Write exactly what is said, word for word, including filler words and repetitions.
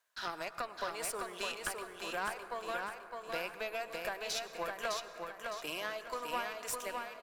हांवें कंपनी सोडली आनी पुराय पंगड वेगवेगळ्या ठिकाणी शिंपडलो तें आयकून वायट दिसलें.